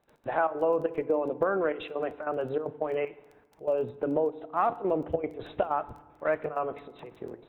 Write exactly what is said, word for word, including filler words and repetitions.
how low they could go in the burn ratio, and they found that zero point eight was the most optimum point to stop for economics and safety reasons.